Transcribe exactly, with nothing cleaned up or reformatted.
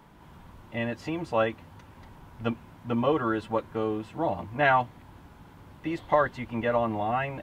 and it seems like the, the motor is what goes wrong. Now, these parts you can get online,